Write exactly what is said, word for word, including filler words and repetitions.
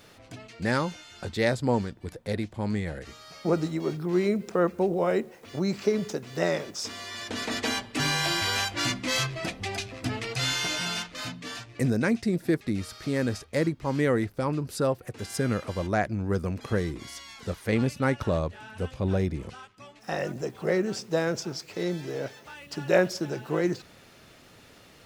Now, a jazz moment with Eddie Palmieri. Whether you were green, purple, white, we came to dance. In the nineteen fifties, pianist Eddie Palmieri found himself at the center of a Latin rhythm craze, the famous nightclub, the Palladium. And the greatest dancers came there to dance to the greatest.